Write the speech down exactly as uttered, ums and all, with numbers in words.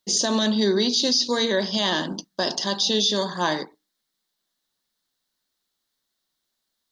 Someone who reaches for your hand but touches your heart.